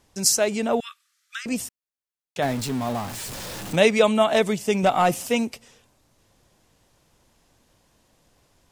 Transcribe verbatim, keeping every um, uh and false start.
and say, you know what, maybe things change in my life. Maybe I'm not everything that I think